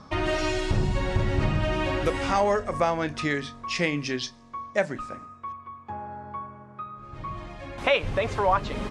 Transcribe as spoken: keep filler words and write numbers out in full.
The power of volunteers changes everything. Hey, thanks for watching.